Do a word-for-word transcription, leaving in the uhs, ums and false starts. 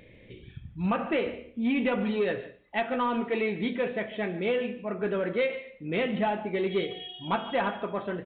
ಮತ್ತೆ E W S economically weaker section ಮೇಲ್ವರ್ಗದವರಿಗೆ ಮೇಲ್ಜಾತಿಗಳಿಗೆ ಮತ್ತೆ ಹತ್ತು ಪರ್ಸೆಂಟ್